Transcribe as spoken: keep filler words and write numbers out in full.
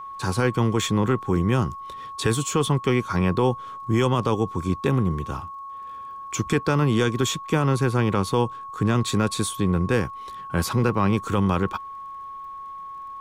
자살 경고 신호를 보이면 재수추어 성격이 강해도 위험하다고 보기 때문입니다. 죽겠다는 이야기도 쉽게 하는 세상이라서 그냥 지나칠 수도 있는데 상대방이 그런 말을